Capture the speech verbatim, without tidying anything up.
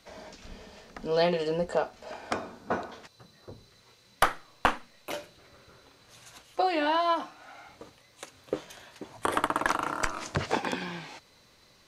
and landed in the cup. Booyah!